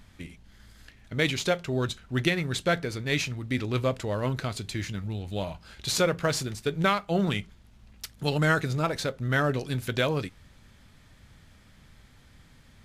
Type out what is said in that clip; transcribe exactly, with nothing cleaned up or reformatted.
be. A major step towards regaining respect as a nation would be to live up to our own Constitution and rule of law, to set a precedence that not only will Americans not accept marital infidelity